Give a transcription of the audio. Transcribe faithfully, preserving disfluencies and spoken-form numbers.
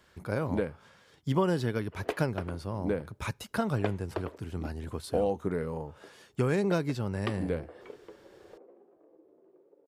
그러니까요. 네. 이번에 제가 바티칸 가면서 네. 그 바티칸 관련된 서적들을 좀 많이 읽었어요. 어, 그래요. 여행 가기 전에 네.